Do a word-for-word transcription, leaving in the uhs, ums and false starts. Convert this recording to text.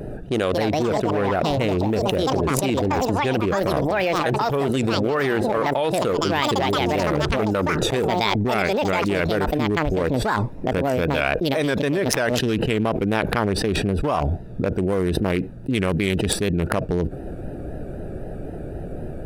you know, they do have to worry about paying Mitch after the season. This is going to be a problem. And supposedly the Warriors are also on number two. Right, right, yeah, I read a few reports that said that. And that the Knicks actually came up in that conversation as well, that the Warriors might, you know, be interested in a couple of